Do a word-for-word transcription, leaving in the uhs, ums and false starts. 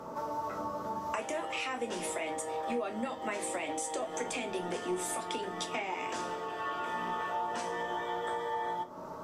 I don't have any friends. You are not my friend. Stop pretending that you fucking care.